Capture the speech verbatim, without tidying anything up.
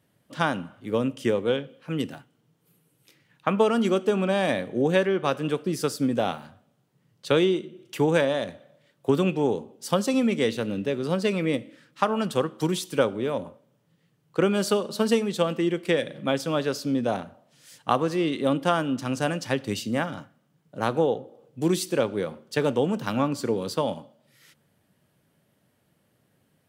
탄 이건 기억을 합니다. 한 번은 이것 때문에 오해를 받은 적도 있었습니다. 저희 교회 고등부 선생님이 계셨는데 그 선생님이 하루는 저를 부르시더라고요. 그러면서 선생님이 저한테 이렇게 말씀하셨습니다. 아버지 연탄 장사는 잘 되시냐? 라고 물으시더라고요. 제가 너무 당황스러워서